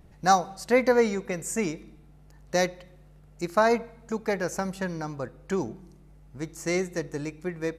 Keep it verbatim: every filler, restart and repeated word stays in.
Now, straight away you can see that if I look at assumption number two, which says that the liquid vapour